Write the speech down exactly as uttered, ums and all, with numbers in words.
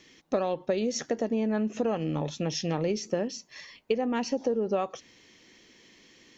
Però el país que tenien enfront els nacionalistes era massa heterodox.